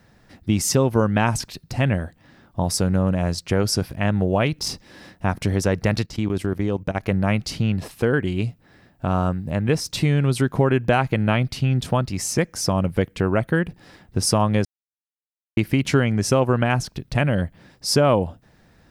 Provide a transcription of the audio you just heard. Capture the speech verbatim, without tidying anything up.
The Silver Masked Tenor, also known as Joseph M. White, after his identity was revealed back in nineteen thirty. Um, and this tune was recorded back in nineteen twenty-six on a Victor record. The song is featuring the Silver Masked Tenor. So,